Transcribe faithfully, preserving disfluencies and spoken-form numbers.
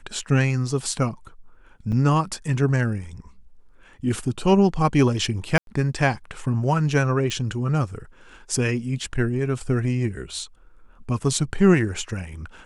strains of stock, not intermarrying. If the total population kept intact from one generation to another, say each period of thirty years, but the superior strain